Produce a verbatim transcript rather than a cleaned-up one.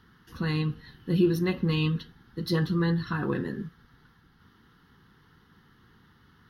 claim that he was nicknamed the Gentleman Highwayman.